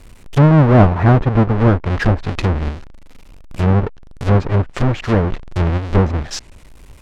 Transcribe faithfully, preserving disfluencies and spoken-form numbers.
He knew well how to do the work entrusted to him, and was a first-rate man of business.